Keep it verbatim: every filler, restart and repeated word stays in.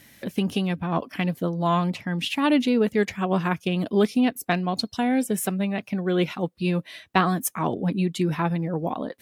thinking about kind of the long-term strategy with your travel hacking, looking at spend multipliers is something that can really help you balance out what you do have in your wallet.